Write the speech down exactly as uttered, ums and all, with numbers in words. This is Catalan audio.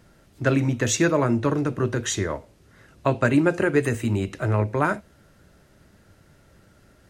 Delimitació de l'entorn de protecció. El perímetre ve definit en el pla